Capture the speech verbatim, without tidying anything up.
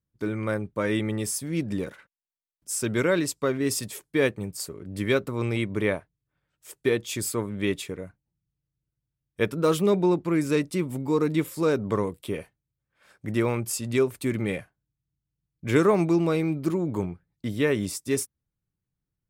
джентльмен по имени Свидлер собирались повесить в пятницу, девятого ноября, в пять часов вечера. Это должно было произойти в городе Флетброке, где он сидел в тюрьме. Джером был моим другом, и я, естественно,